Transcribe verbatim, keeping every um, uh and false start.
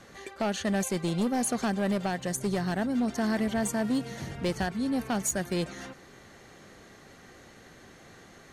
کارشناس دینی و سخنران برجسته حرم مطهر رضوی به تبیین فلسفه